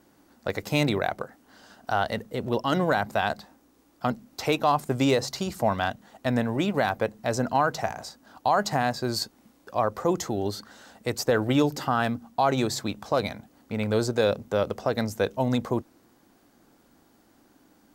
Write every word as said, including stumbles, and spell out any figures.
like a candy wrapper. Uh, it, it will unwrap that, un take off the V S T format, and then rewrap it as an R T A S. R T A S is our Pro Tools. It's their real-time audio suite plugin, meaning those are the, the, the plugins that only Pro